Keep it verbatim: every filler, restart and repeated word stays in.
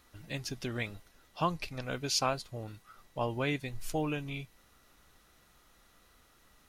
entered the ring, honking an oversized horn while waving forlornly